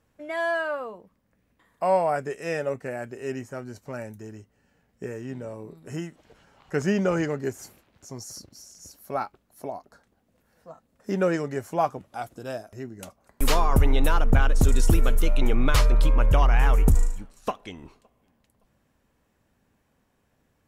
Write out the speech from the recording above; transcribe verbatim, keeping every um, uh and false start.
No. Oh, at the end, okay, at the end, he said, I'm just playing, Diddy. Yeah, you know, he, because he know he going to get some flock, flock. Flock. He know he going to get flock after that. Here we go. You are and you're not about it, so just leave my dick in your mouth and keep my daughter outie. You fucking...